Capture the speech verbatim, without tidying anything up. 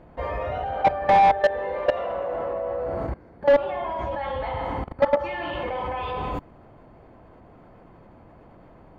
扉が閉まります。ご注意ください。